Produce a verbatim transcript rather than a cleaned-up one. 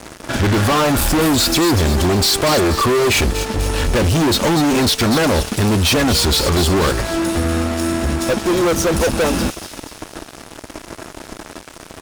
The divine flows through him to inspire creation, that he is only instrumental in the genesis of his work. Appuyez-moi cinq pour cent.